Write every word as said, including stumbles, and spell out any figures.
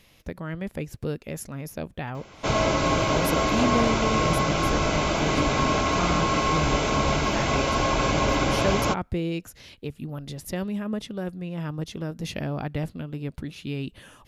Instagram and Facebook at Slaying Self Doubt. You can also email me at slaying self doubt show topics. If you want to just tell me how much you love me and how much you love the show, I definitely appreciate